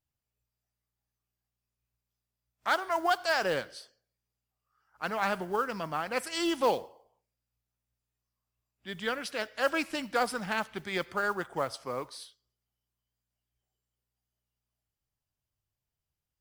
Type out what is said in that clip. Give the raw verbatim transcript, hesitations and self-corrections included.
I don't know what that is. I know I have a word in my mind. That's evil. Did you understand? Everything doesn't have to be a prayer request, folks.